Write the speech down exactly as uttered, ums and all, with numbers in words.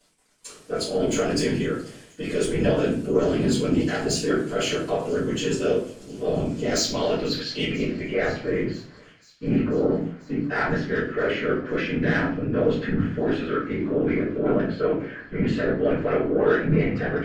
That's all I'm trying to do here, because we know that boiling is when the atmospheric pressure upward, which is the um, gas molecules escaping into the gas phase, equal the atmospheric pressure pushing down. When those two forces are equal, we get boiling. So when you set a boiling point of water, you gain temperature.